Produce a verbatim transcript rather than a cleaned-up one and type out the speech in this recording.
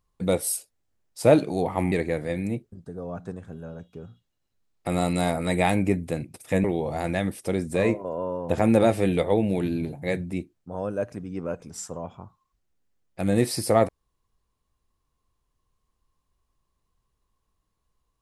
بس سلق وحميرة كده، فاهمني؟ انت جوعتني، خلي بالك كده. انا انا انا جعان جدا، تتخيل هنعمل فطار اه ازاي؟ اه. دخلنا بقى في اللحوم والحاجات دي. ما هو الاكل بيجيب اكل الصراحة. انا نفسي صراحة